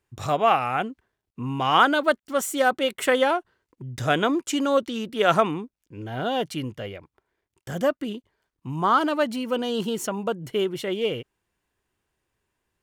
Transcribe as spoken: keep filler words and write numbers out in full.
भवान् मानवत्वस्य अपेक्षया धनं चिनोति इति अहं न अचिन्तयम्, तदपि मानवजीवनैः सम्बद्धे विषये।